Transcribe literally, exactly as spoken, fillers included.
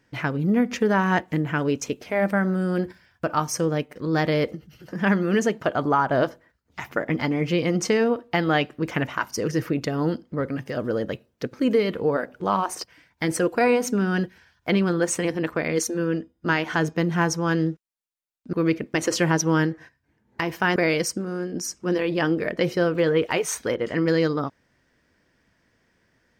how we nurture that and how we take care of our moon, but also like let it, our moon is like put a lot of effort and energy into, and like we kind of have to, because if we don't, we're going to feel really like depleted or lost. And so Aquarius moon, anyone listening with an Aquarius moon, my husband has one, where we could, my sister has one. I find Aquarius moons when they're younger, they feel really isolated and really alone.